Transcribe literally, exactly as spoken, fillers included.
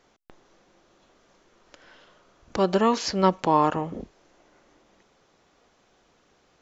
подрался на пару